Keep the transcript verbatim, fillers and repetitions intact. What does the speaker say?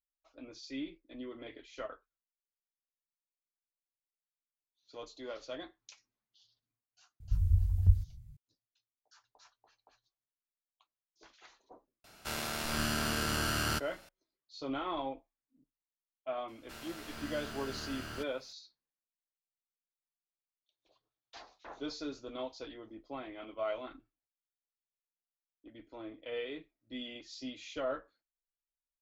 and the C, and you would make it sharp. So let's do that a second. Okay, so now um, if you if you guys were to see this, this is the notes that you would be playing on the violin. You'd be playing A, B, C sharp,